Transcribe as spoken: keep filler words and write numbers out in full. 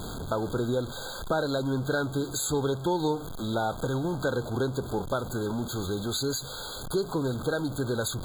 pago predial para el año entrante. Sobre todo, la pregunta recurrente por parte de muchos de ellos es que con el trámite de la